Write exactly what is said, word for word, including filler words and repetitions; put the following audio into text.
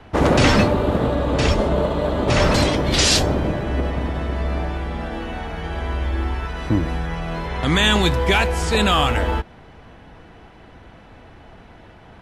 Hmm. A man with guts and honor.